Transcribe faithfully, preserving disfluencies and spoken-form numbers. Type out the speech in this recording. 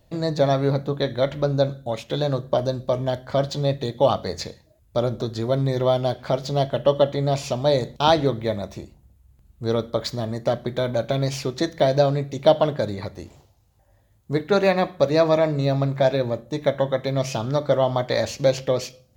ને જણાવ્યું હતું કે ગઠબંધન ઓસ્ટ્રેલિયન ઉત્પાદન પરના ખર્ચને ટેકો આપે છે, પરંતુ જીવન નિર્વાહના ખર્ચના કટોકટીના સમયે આ યોગ્ય નથી. વિરોધ પક્ષના નેતા પીટર ડટને સૂચિત કાયદાઓની ટીકા પણ કરી હતી. વિક્ટોરિયાના પર્યાવરણ નિયમનકારે વધતી કટોકટીનો સામનો કરવા માટે એસ્બેસ્ટોસ